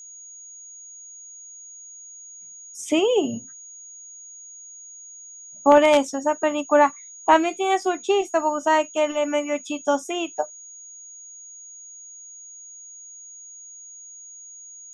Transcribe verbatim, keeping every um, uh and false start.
Sí, por eso esa película también tiene su chiste, porque sabes que él es medio chistosito.